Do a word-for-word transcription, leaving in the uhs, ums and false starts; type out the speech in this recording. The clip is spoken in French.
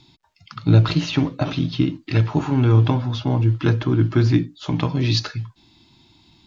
La pression appliquée et la profondeur d'enfoncement du plateau de pesée sont enregistrées.